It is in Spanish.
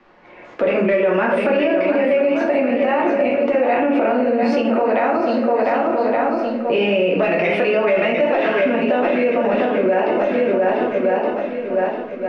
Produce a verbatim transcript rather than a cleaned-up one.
Por ejemplo, lo más frío que yo llegué a experimentar este verano fueron cinco grados, cinco grados, cinco grados, cinco. Eh, bueno, que es frío obviamente, pero no está frío como otros lugares, lugar, lugar, lugar, lugar.